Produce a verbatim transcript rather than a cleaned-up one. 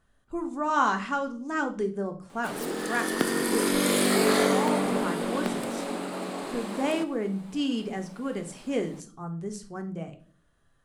Hurrah! How loudly little Klaus cracked all the fine horses, for they were indeed as good as his on this one day.